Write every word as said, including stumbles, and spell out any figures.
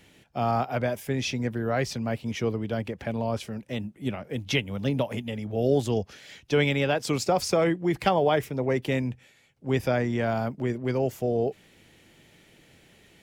uh, about finishing every race and making sure that we don't get penalised for, and, you know, and genuinely not hitting any walls or doing any of that sort of stuff. So we've come away from the weekend with a uh, with with all four